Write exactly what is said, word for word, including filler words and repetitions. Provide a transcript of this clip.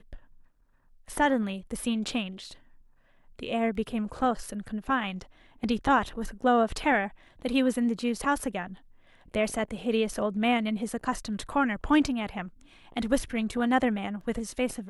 Suddenly the scene changed. The air became close and confined, and he thought, with a glow of terror, that he was in the Jew's house again. There sat the hideous old man in his accustomed corner, pointing at him, and whispering to another man with his face